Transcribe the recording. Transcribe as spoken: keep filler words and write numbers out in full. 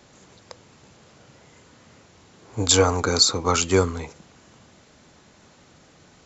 джанго освобожденный